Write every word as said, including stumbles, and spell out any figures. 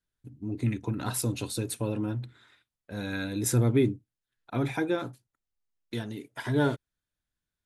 ممكن يكون احسن شخصية سبايدر مان. آه لسببين. اول حاجة، يعني حاجة